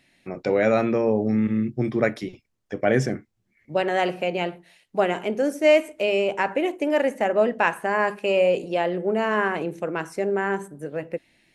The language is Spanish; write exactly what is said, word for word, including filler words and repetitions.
No, te voy a dando un, un tour aquí, ¿te parece? Bueno, dale, genial. Bueno, entonces, eh, apenas tenga reservado el pasaje y alguna información más respecto